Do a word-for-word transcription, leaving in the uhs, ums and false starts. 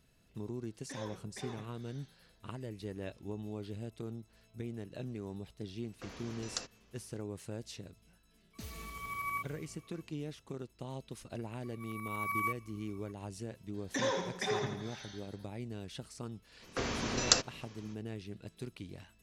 مرور تسعة وخمسين عاما على الجلاء ومواجهات بين الأمن ومحتجين في تونس إثر وفاة شاب. الرئيس التركي يشكر التعاطف العالمي مع بلاده والعزاء بوفاة أكثر من واحد وأربعين شخصا في أحد المناجم التركية.